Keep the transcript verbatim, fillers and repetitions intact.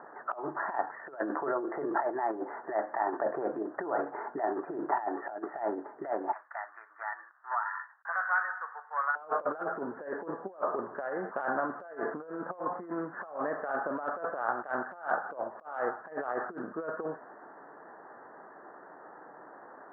ของภาคส่วนผู้ลงทุนภายในและต่างประเทศอีกด้วยดังที่ท่านสอนชัยได้ให้การยืนยันว่าธนาคารสปป.ลาวกำลังสุ่มใจค้นคว้ากลไกการนำใช้เงินท้องถิ่นเข้าในการสมานสร้างการค้าสองฝ่ายให้หลายขึ้นเพื่อส่ง